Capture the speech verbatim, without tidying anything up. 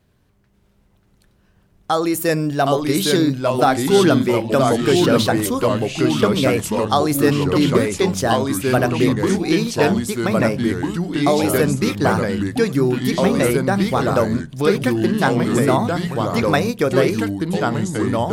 Allison là một kỹ sư và cô làm việc trong một cơ sở sản xuất. Trong ngày, Allison đi bước trên sàn và đặc biệt chú ý đến chiếc máy này. Allison biết là cho dù chiếc máy này đang hoạt động với các tính năng của nó, chiếc máy cho thấy